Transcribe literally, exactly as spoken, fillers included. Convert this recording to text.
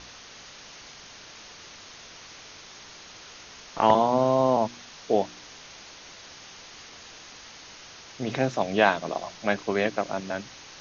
อ๋อโอ้มีแค่สองอย่างเหรอไมโครเวฟกับอันนั้น